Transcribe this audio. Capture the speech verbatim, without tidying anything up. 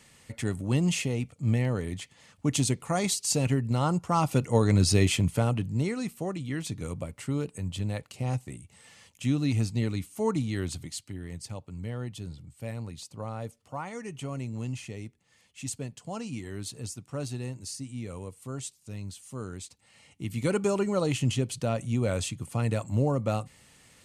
of WinShape Marriage, which is a Christ-centered nonprofit organization founded nearly forty years ago by Truett and Jeanette Cathy. Julie has nearly forty years of experience helping marriages and families thrive. Prior to joining WinShape, she spent twenty years as the president and C E O of First Things First. If you go to building relationships dot U S, you can find out more about